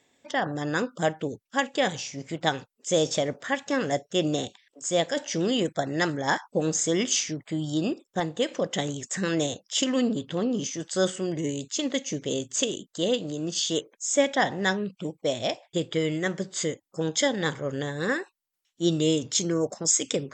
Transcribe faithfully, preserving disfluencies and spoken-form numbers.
만낭 파도 파르캬 슈규당 제철 파르캬라 때네 제가 중요바 남라 공실 슈규인 반대포탄 이창내 칠루니 돈이 슈저숨류 진더 주베 체계 인시 세자 낭두베 대도 넘버 투 공짜나로나 이내 진호 공식겜